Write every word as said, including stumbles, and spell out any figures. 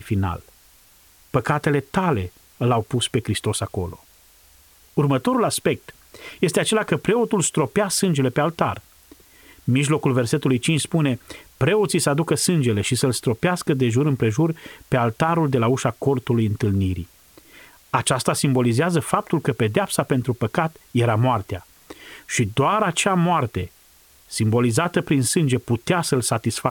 final. Păcatele tale l-au pus pe Hristos acolo. Următorul aspect este acela că preotul stropea sângele pe altar. Mijlocul versetului cinci spune: preoții să aducă sângele și să-l stropească de jur împrejur pe altarul de la ușa cortului întâlnirii. Aceasta simbolizează faptul că pedeapsa pentru păcat era moartea. Și doar acea moarte, simbolizată prin sânge, putea să-l satisfacă